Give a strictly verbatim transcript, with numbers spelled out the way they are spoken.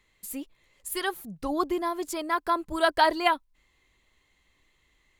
ਤੁਸੀਂ ਸਿਰਫ਼ ਦੋ ਦਿਨਾਂ ਵਿੱਚ ਇੰਨਾ ਕੰਮ ਪੂਰਾ ਕਰ ਲਿਆ?